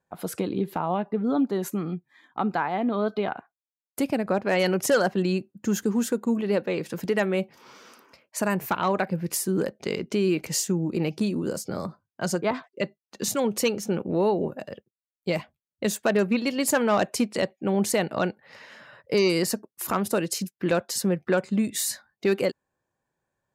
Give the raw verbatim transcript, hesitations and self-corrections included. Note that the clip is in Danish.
forskellige farver. Jeg kan vide, om det er sådan, om der er noget der. Det kan da godt være. Jeg noterede i hvert fald lige, du skal huske at google det her bagefter, for det der med, så er der en farve, der kan betyde, at øh, det kan suge energi ud og sådan noget. Altså, ja. At sådan nogle ting, sådan, wow, øh, ja. Jeg synes bare, det var vildt, ligesom når at tit, at nogen ser en ånd, øh, så fremstår det tit blåt, som et blåt lys. Det er jo ikke alt.